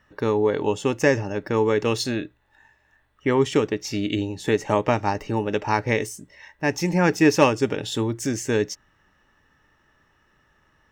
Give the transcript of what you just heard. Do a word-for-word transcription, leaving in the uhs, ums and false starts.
各位，我说在场的各位都是优秀的基因，所以才有办法听我们的 podcast。 那今天要介绍的这本书《自色》，